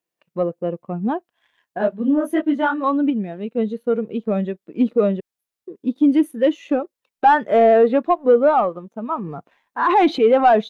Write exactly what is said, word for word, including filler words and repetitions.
balıkları koymak. Eee, bunu nasıl yapacağımı onu bilmiyorum. İlk önce sorum ilk önce ilk önce ikincisi de şu. Ben eee, Japon balığı aldım, tamam mı? Ha, her şeyde var işte.